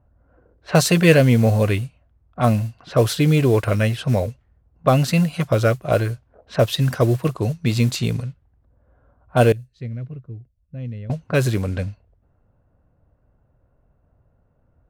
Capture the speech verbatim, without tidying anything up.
सासे बेरामि महरै, आं सावस्रि मिरुआव थानाय समाव बांसिन हेफाजाब आरो साबसिन खाबुफोरखौ मिजिंथियोमोन, आरो जेंनाफोरखौ नायनायाव गाज्रि मोनदों।